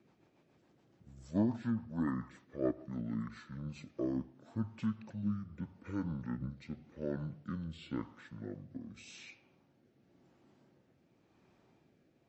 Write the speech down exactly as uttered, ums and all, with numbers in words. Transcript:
Vertebrate populations are critically dependent upon insect numbers.